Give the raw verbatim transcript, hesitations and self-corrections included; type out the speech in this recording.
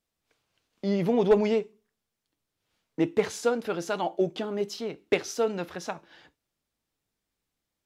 ils vont au doigt mouillé. Mais personne ne ferait ça dans aucun métier. Personne ne ferait ça.